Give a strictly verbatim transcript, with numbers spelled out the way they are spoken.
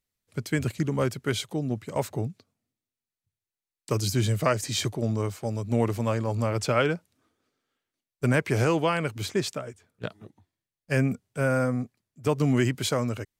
met twintig kilometer per seconde op je afkomt. Dat is dus in vijftien seconden van het noorden van Nederland naar het zuiden. Dan heb je heel weinig beslistijd. Ja. En um, dat noemen we hypersonische